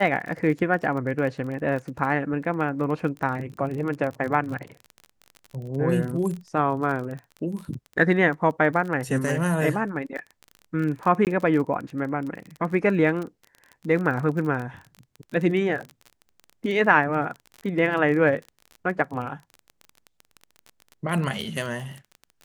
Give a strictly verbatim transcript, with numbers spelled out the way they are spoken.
แรกอะก็คือคิดว่าจะเอามันไปด้วยใช่ไหมแต่สุดท้ายมันก็มาโดนรถชนตายก่อนที่มันจะไปบ้านใหม่โอ้เออยอุ้ยเศร้ามากเลยอุ้ยแล้วทีเนี้ยพอไปบ้านใหม่เสียใจใช่ไหมไอ้มากเลยบ้านใหม่เนี่ยอืมพ่อพี่ก็ไปอยู่ก่อนใช่ไหมบ้านใหม่พ่อพี่ก็เลี้ยงเลี้ยงหมาเพิ่มขึ้นมาแล้วทีนี้อ่ะพี่ก็ถ่ายว่าพี่เลี้ยงอะไรด้วยนอกจากหมาบ้านใหม่ใช่ไหม